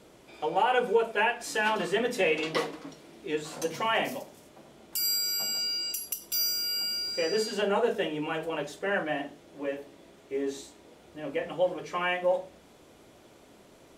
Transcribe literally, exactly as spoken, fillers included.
A lot of what that sound is imitating is the triangle. Okay, this is another thing you might want to experiment with, is, you know, getting a hold of a triangle